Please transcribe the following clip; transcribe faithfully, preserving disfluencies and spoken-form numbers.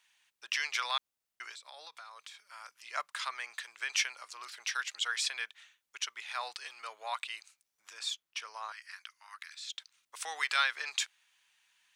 The June-July issue is all about uh, the upcoming convention of the Lutheran Church Missouri Synod, which will be held in Milwaukee this July and August. Before we dive into